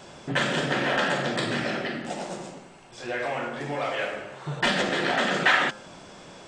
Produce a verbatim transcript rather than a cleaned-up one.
Sería como el ritmo labial.